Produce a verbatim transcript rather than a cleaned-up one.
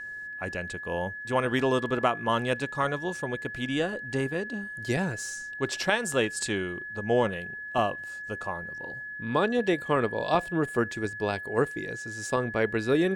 identical. Do you want to read a little bit about Manhã de Carnaval from Wikipedia, David? Yes. Which translates to the morning of the carnival. Manhã de Carnaval, often referred to as Black Orpheus, is a song by Brazilian